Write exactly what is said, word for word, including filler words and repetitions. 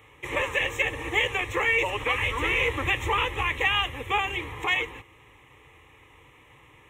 Position in the trees. Oh, the, dream. the Tron blackout. Burning faith.